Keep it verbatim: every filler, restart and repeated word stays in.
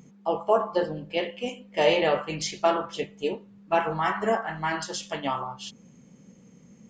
El port de Dunkerque, que era el principal objectiu, va romandre en mans espanyoles.